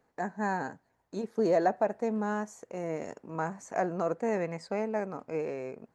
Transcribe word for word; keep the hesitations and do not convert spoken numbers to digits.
Ajá, y fui a la parte más, eh, más al norte de Venezuela, no, eh,